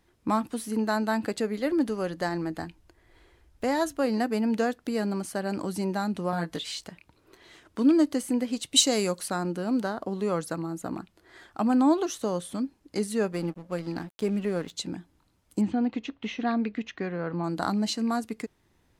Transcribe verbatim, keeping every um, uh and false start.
Mahpus zindandan kaçabilir mi duvarı delmeden? Beyaz balina benim dört bir yanımı saran o zindan duvardır işte. Bunun ötesinde hiçbir şey yok sandığım da oluyor zaman zaman. Ama ne olursa olsun eziyor beni bu balina, kemiriyor içimi. İnsanı küçük düşüren bir güç görüyorum onda, anlaşılmaz bir